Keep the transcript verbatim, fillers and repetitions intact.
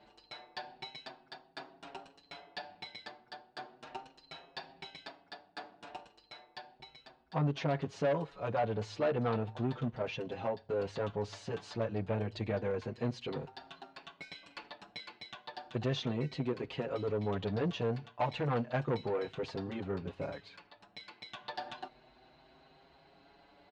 On the track itself, I've added a slight amount of glue compression to help the samples sit slightly better together as an instrument. Additionally, to give the kit a little more dimension, I'll turn on Echo Boy for some reverb effect.